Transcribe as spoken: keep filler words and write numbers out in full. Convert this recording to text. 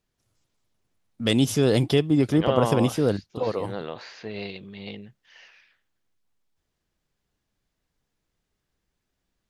Benicio, ¿en qué videoclip aparece No, Benicio del esto sí Toro? no lo sé, men.